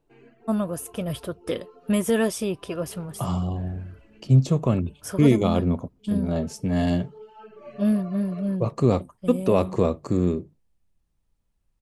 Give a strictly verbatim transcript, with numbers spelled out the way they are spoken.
花が好きな人って珍しい気がしました。ああ、緊張感にそうでもない。低いがあるのかもしうん。れないですね。うんうんうん。ワクワク、ちょっとワクええワク。